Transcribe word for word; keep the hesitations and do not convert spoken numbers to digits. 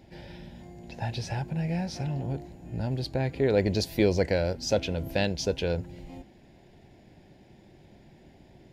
did that just happen, I guess? I don't know what, now I'm just back here. Like, it just feels like a, such an event, such a